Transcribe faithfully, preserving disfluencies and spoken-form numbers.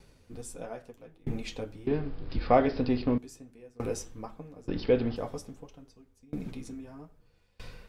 Und das erreicht er vielleicht eben nicht stabil. Die Frage ist natürlich nur ein bisschen, wer soll es machen? Also ich werde mich auch aus dem Vorstand zurückziehen in diesem Jahr.